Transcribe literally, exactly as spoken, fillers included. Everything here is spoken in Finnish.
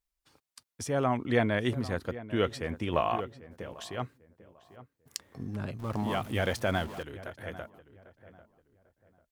siellä on lienee ihmisiä, jotka työkseen tilaa teoksia. Näin varmaan. Ja järjestää näyttelyitä heitä